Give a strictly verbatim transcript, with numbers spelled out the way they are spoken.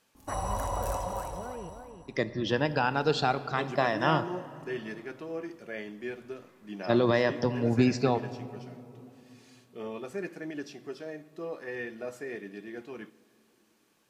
Confusion है, गाना तो शाहरुख खान का है ना। degli rigatori Rainbird di Napoli. Hello भाई, अब तो मूवीज के La serie tremilacinquecento è la serie di rigatori